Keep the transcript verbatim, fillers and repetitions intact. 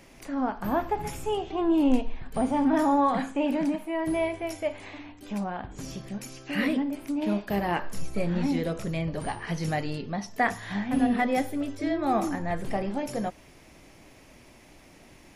そう、慌ただしい日にお邪魔をしているんですよね、先生。今日は始業式なんですね。はい、今日からにせんにじゅうろくねんどが始まりました。はい、あの春休み中も、うん、あの預かり保育の